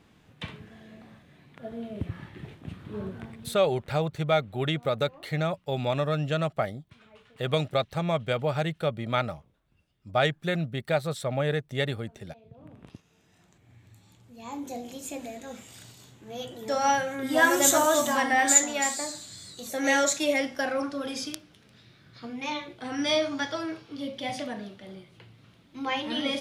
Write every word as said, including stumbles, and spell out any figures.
ହସ ଉଠାଉଥିବା ଗୁଡ଼ି ପ୍ରଦକ୍ଷିଣ ଓ ମନୋରଞ୍ଜନ ପାଇଁ ଏବଂ ପ୍ରଥମ ବ୍ୟବହାରିକ ବିମାନ, ବାଇପ୍ଳେନ୍ ବିକାଶ ସମୟରେ ତିଆରି ହୋଇଥିଲା ।